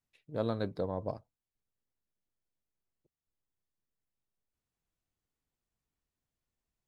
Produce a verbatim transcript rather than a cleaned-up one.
يلا نبدأ مع بعض.